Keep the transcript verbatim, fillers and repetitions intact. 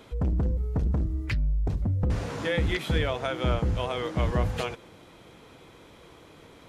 Yeah, usually I'll have a, I'll have a rough time.